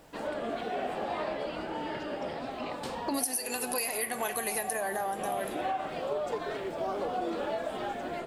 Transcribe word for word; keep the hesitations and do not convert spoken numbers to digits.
Como si fuese que no te podías ir nomás al colegio a entregar la banda ahora.